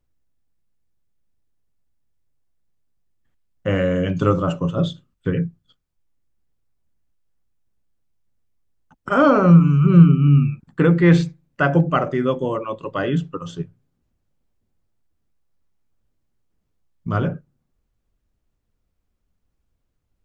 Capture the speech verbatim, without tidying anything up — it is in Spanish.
Eh, entre otras cosas, sí. Ah, mm, mm, creo que está compartido con otro país, pero sí. ¿Vale?